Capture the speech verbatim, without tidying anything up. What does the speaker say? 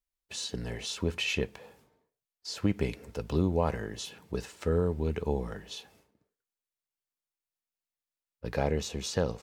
in their swift ship, sweeping the blue waters with fir wood oars. The goddess herself